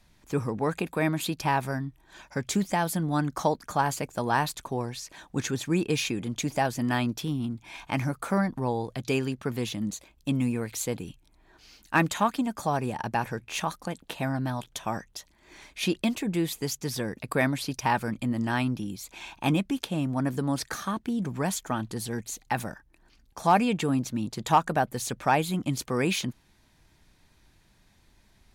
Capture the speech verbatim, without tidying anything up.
Through her work at Gramercy Tavern, her two thousand one cult classic The Last Course, which was reissued in two thousand nineteen, and her current role at Daily Provisions in New York City. I'm talking to Claudia about her chocolate caramel tart. She introduced this dessert at Gramercy Tavern in the nineties, and it became one of the most copied restaurant desserts ever. Claudia joins me to talk about the surprising inspiration